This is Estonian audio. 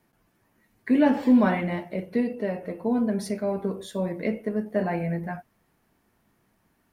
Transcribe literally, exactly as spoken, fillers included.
Küllalt kummaline, et töötajate koondamise kaudu soovib ettevõte laieneda.